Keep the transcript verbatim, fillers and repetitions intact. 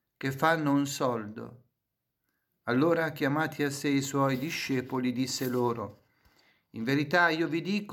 che fanno un soldo. Allora, chiamati a sé i suoi discepoli, disse loro: in verità io vi dico